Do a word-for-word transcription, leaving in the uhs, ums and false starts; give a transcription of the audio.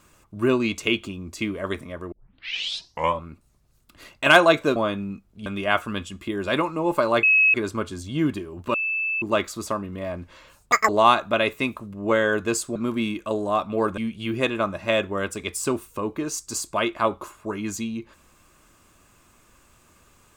really taking to Everything Everywhere. Um, and I like the one in the aforementioned peers. I don't know if I like it as much as you do, but I like Swiss Army Man a lot. But I think where this movie a lot more than you, you hit it on the head, where it's like it's so focused despite how crazy